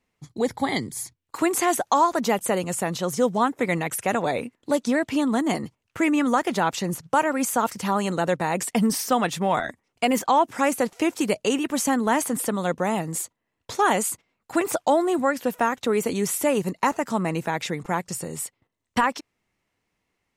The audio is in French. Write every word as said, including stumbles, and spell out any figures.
with Quince. Quince has all the jet-setting essentials you'll want for your next getaway, like European linen, premium luggage options, buttery soft Italian leather bags, and so much more. And is all priced at fifty to eighty percent less than similar brands. Plus, Quince only works with factories that use safe and ethical manufacturing practices. Pack